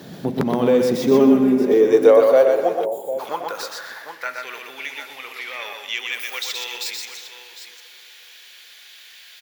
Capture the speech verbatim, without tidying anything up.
Hemos tomado la decisión eh, de trabajar juntas, tanto lo público como lo privado, y es un esfuerzo sin